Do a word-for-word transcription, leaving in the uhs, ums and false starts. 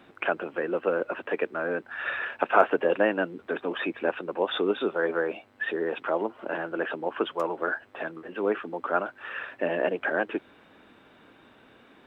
can't avail of a, of a ticket now and have passed the deadline and there's no seats left in the bus. So this is a very, very serious problem. And the likes of Muff is well over ten miles away from Mulcrana. Uh, any parent who